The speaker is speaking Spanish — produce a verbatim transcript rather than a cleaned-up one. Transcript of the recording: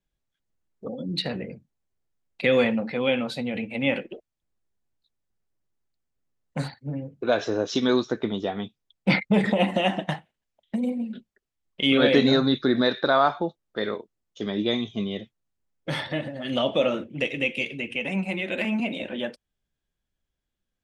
Cónchale. Qué bueno, qué bueno, señor ingeniero. Gracias, así me gusta que me llamen. Y No he tenido bueno, mi primer trabajo, pero que me digan ingeniero. no, pero de, de que, de que eres ingeniero, eres ingeniero, ya.